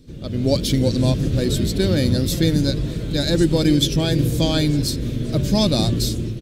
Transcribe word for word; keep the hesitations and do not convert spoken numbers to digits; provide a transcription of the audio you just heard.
I've been watching what the marketplace was doing. I was feeling that, you know, everybody was trying to find a product